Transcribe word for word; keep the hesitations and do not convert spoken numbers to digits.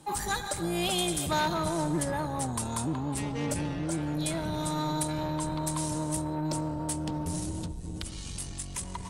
khắc ghi vào lòng nhau.